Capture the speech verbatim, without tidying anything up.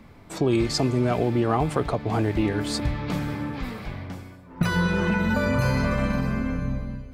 Hopefully something that will be around for a couple hundred years.